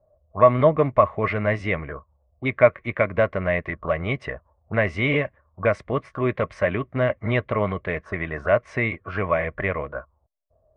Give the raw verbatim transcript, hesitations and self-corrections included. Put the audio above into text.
во многом похожи на Землю, и как и когда-то на этой планете, на Зее господствует абсолютно нетронутая цивилизацией живая природа.